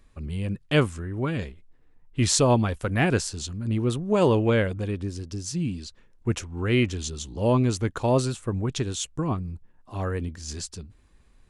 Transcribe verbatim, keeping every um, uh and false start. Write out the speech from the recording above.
on me in every way. He saw my fanaticism, and he was well aware that it is a disease which rages as long as the causes from which it has sprung are in existence.